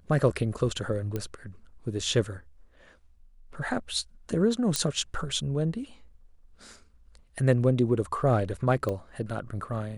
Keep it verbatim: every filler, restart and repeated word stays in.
Michael came close to her and whispered, with a shiver, "Perhaps there is no such person, Wendy." And then Wendy would have cried if Michael had not been crying.